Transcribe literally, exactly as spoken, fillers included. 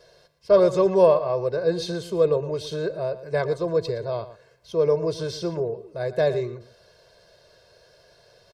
上个周末啊，我的恩师苏文龙牧师，呃，两个周末前啊，苏文龙牧师师母来带领